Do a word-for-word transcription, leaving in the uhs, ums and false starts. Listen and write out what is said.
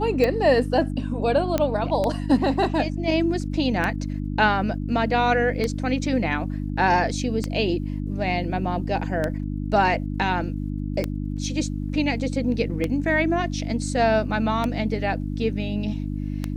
my goodness, that's what a little rebel. His name was Peanut. Um, my daughter is twenty-two now. Uh, she was eight when my mom got her, but um, it, she just Peanut just didn't get ridden very much, and so my mom ended up giving